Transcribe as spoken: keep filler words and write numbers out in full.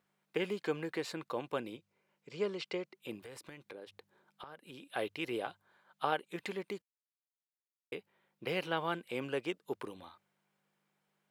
ᱴᱮᱞᱤᱠᱚᱢᱤউᱱᱤᱠᱮᱥᱚᱱ company, real estate ᱤᱱᱵᱷᱮᱥᱴᱢᱮন্ᱴ ᱴᱨᱟᱥᱴ ᱟᱨ E I T ᱨᱮᱭᱟᱜ ᱟᱨ ᱤᱭᱩᱴᱤᱞᱤᱴᱤ ᱰᱷᱮᱨ ᱞᱟᱵᱷᱟᱱ ᱮᱢ ᱞᱟᱹᱜᱤᱫ ᱩᱯᱨᱩᱢᱟ ᱾